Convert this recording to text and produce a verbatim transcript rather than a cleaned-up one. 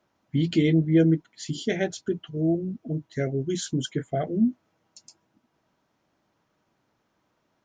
Wie gehen wir mit Sicherheitsbedrohung und Terrorismusgefahr um?